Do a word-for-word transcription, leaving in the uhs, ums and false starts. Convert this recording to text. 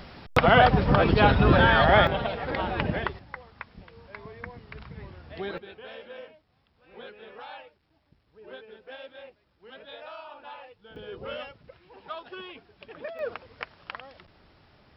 All right. All right. Whip it, baby. Whip it right. Whip it, baby. Whip it all night. Let it whip. Go team.